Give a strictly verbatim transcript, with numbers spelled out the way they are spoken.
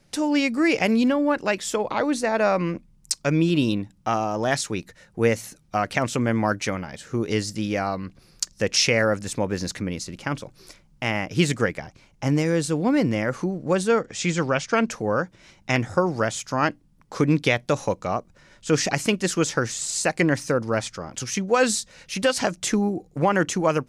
Totally agree. And you know what? Like, so I was at um, a meeting uh, last week with uh, Councilman Mark Jonice, who is the um, the chair of the Small Business Committee in City Council. And he's a great guy. And there is a woman there who was a she's a restaurateur, and her restaurant couldn't get the hookup. So she, I think this was her second or third restaurant. So she was she does have two one or two other